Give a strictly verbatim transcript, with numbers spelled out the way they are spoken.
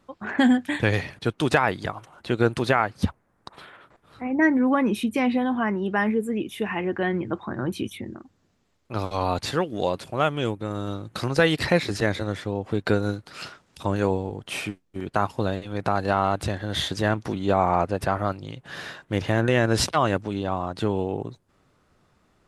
对，就度假一样的，就跟度假一样。哎，那如果你去健身的话，你一般是自己去还是跟你的朋友一起去呢？啊、其实我从来没有跟，可能在一开始健身的时候会跟朋友去，但后来因为大家健身时间不一样啊，再加上你每天练的项也不一样啊，就